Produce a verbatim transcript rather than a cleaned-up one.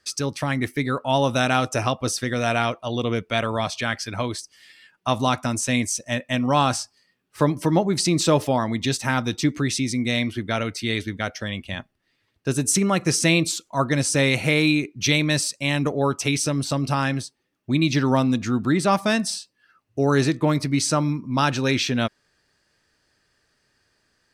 still trying to figure all of that out to help us figure that out a little bit better. Ross Jackson, host of Locked On Saints. And, and Ross, from, from what we've seen so far, and we just have the two preseason games, we've got O T As, we've got training camp. Does it seem like the Saints are going to say, hey, Jameis and or Taysom sometimes, we need you to run the Drew Brees offense? Or is it going to be some modulation of